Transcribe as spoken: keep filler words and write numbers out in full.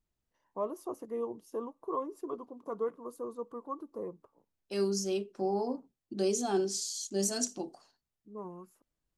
Olha só, você ganhou, você lucrou em cima do computador que você usou por quanto tempo? Eu usei por dois anos, dois anos e pouco. Nossa.